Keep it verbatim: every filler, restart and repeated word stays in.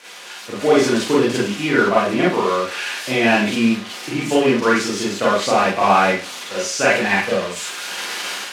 The poison is put into the ear by the Emperor, and he he fully embraces his dark side by the second act of